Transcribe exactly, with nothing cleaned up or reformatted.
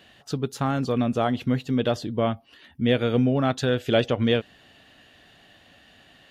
zu bezahlen, sondern sagen, ich möchte mir das über mehrere Monate, vielleicht auch mehrere